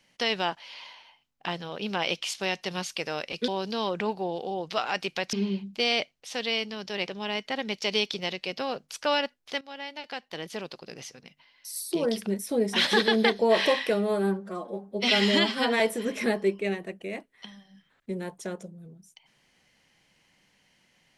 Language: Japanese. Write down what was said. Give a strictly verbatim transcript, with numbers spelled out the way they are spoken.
例えば、あの、今、エキスポやってますけど、エキスポのロゴをバーっていっぱいつ、うん。で、それのどれかもらえたらめっちゃ利益になるけど、使われてもらえなかったらゼロってことですよね。利益が。そうですね。そうです。自分でこう、特許のなんかお、お金を払い続けないといけないだけうんになっちゃうと思います。